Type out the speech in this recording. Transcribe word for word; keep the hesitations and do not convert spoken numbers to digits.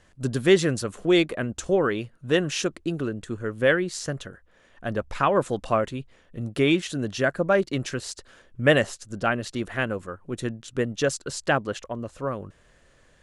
The divisions of Whig and Tory then shook England to her very centre, and a powerful party, engaged in the Jacobite interest, menaced the dynasty of Hanover, which had been just established on the throne.